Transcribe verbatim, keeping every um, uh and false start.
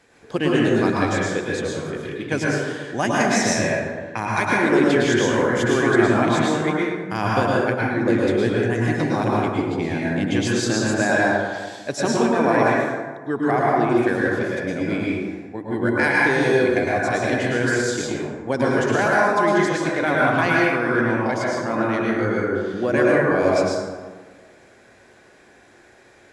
put it into the context of Fitness Over fifty. Because, like I said, uh, I can relate to your story. Your story is not my story, uh, but I can relate to it, and I think a lot of people can, in just the sense that at some point in our life, we were probably fairly fit. You know, we, we were active, we had outside interests, you know, whether it was triathlons or you just like to get out on a hike or, you know, bicycle around the neighborhood, whatever it was.